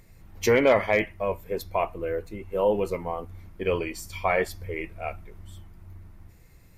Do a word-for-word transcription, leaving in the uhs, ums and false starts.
During the height of his popularity, Hill was among Italy's highest paid actors.